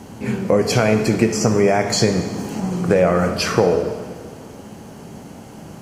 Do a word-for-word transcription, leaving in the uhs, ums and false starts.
or trying to get some reaction, they are a troll.